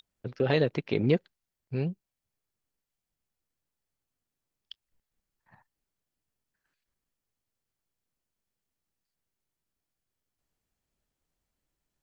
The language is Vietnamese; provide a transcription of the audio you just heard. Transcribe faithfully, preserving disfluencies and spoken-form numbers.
tôi thấy là tiết kiệm nhất. Ừ.